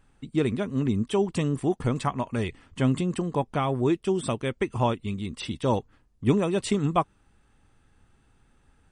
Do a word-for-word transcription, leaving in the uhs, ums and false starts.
二零一五年遭政府強拆落嚟，象徵中國教會遭受嘅迫害仍然持續，擁有一千五百